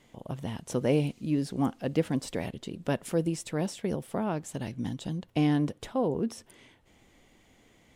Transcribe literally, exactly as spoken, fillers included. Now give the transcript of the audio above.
of that. So they use one, a different strategy. But for these terrestrial frogs that I've mentioned and toads,